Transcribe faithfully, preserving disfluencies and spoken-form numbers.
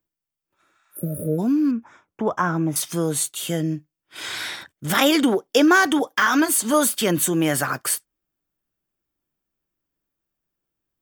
Warum, du armes Würstchen? Weil du immer du armes Würstchen zu mir sagst.